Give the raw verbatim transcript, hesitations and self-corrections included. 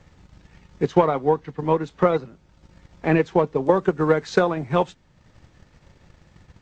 It's what I've worked to promote as president. And it's what the work of direct selling helps